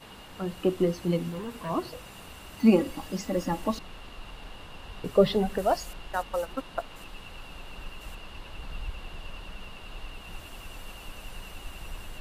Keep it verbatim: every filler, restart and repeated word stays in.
और इसके प्लेस में लिख देना कॉस थ्री अल्फा। इस तरह से आपको क्वेश्चन आपके पास आपका लगभग